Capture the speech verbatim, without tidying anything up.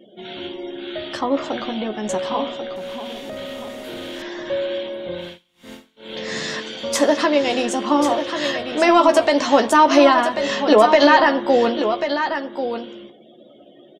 เขาคือคนคนเดียวกันจากพ่อคนของพ่อฉันจะทำยังไงดีจ้ะพ่อไม่ว่าเขาจะเป็นโทนเจ้าพญาหรือว่าเป็นราชอังกูลหรือว่าเป็นราชอังกูล